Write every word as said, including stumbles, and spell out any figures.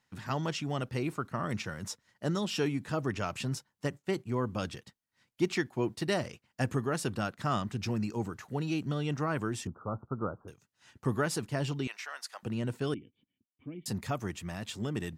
how much you want to pay for car insurance, and they'll show you coverage options that fit your budget. Get your quote today at Progressive dot com to join the over twenty-eight million drivers who trust Progressive. Progressive Casualty Insurance Company and Affiliates. Price and coverage match limited